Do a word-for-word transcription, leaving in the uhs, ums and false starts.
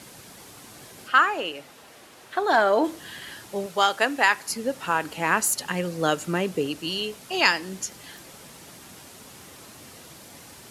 Hi. Hello. Welcome back to the podcast. I love my baby. And